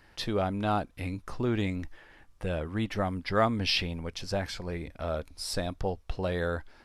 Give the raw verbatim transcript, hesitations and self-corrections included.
Two, I'm not including the ReDrum drum machine, which is actually a sample player